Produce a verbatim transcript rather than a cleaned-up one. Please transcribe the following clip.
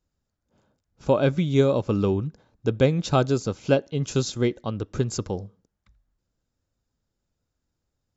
For every year of a loan, the bank charges a flat interest rate on the principal.